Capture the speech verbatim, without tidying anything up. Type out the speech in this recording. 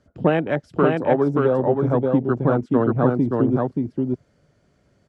Plant experts, plant always experts, available always to help keep your plants growing healthy, growing healthy through this.